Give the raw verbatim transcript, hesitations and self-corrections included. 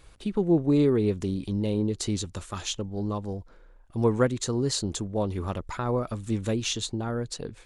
People were weary of the inanities of the fashionable novel, and were ready to listen to one who had a power of vivacious narrative.